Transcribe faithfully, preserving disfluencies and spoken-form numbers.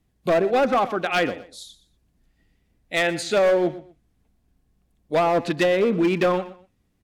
but it was offered to idols. And so, while today we don't